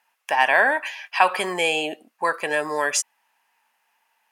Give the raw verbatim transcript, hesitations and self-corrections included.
better? How can they work in a more